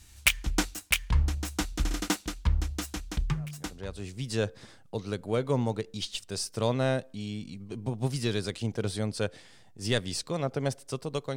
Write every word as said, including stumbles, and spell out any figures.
Że ja coś widzę odległego, mogę iść w tę stronę, i, bo, bo widzę, że jest jakieś interesujące zjawisko, natomiast co to do końca